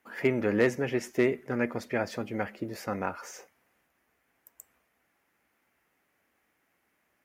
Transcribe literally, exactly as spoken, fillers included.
Crime de lèse-majesté dans la conspiration du marquis de Saint-Mars.